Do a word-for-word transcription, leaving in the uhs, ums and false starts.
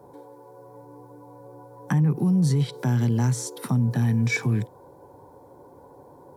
Eine unsichtbare Last von deinen Schultern.